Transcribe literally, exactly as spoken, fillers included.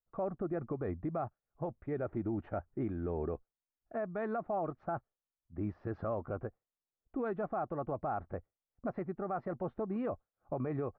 corto di argomenti, ma ho piena fiducia in loro. È bella forza, disse Socrate. Tu hai già fatto la tua parte, ma se ti trovassi al posto mio, o meglio,